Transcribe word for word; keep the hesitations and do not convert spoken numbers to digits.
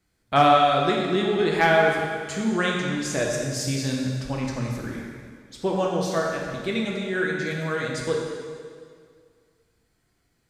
Uh, League, League will have two ranked resets in season twenty twenty-three. Split one will start at the beginning of the year in January, and split